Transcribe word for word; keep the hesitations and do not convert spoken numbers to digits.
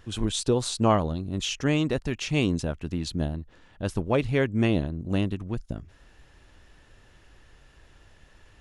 were still snarling and strained at their chains after these men as the white-haired man landed with them.